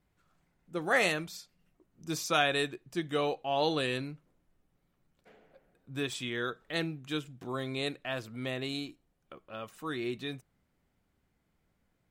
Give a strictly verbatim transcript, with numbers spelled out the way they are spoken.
the Rams decided to go all in this year and just bring in as many uh, free agents